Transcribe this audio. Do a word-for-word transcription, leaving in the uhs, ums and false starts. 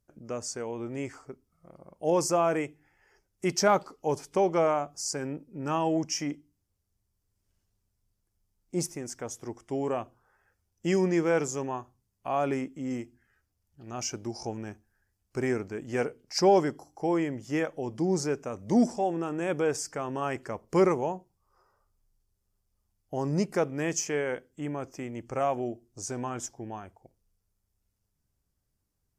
da se od njih ozari i čak od toga se nauči istinska struktura i univerzuma, ali i naše duhovne prirode. Jer čovjek kojim je oduzeta duhovna nebeska majka prvo, on nikad neće imati ni pravu zemaljsku majku.